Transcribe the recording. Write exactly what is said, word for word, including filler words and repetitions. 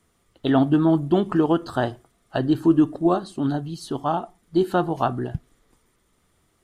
Elle en demande donc le retrait, à défaut de quoi son avis sera défavorable.